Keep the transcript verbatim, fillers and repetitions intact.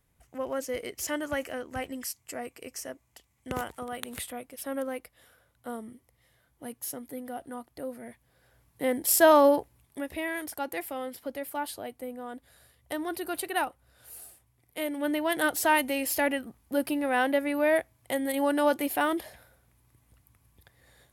what was it? It sounded like a lightning strike, except not a lightning strike. It sounded like, um, like something got knocked over. And so my parents got their phones, put their flashlight thing on, and went to go check it out. And when they went outside, they started looking around everywhere, and then you want to know what they found?